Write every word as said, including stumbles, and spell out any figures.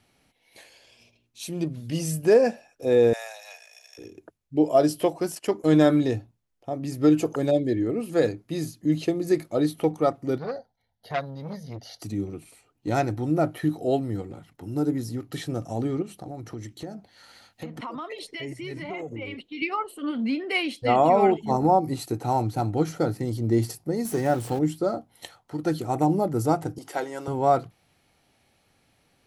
Şimdi bizde e, bu aristokrasi çok önemli. Tamam, biz böyle çok önem veriyoruz ve biz ülkemizdeki aristokratları kendimiz yetiştiriyoruz. Yani bunlar Türk olmuyorlar. Bunları biz yurt dışından alıyoruz, tamam mı, çocukken. E Hep tamam işte siz ezberinde hep oluyor. değiştiriyorsunuz, din Yahu değiştirtiyorsunuz. tamam işte, tamam, sen boş ver, seninkini değiştirmeyiz de yani sonuçta buradaki adamlar da zaten İtalyanı var,